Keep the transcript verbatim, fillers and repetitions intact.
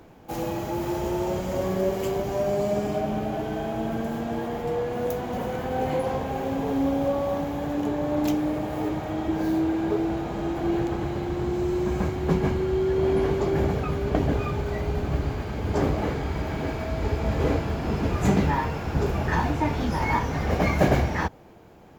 次は神崎川。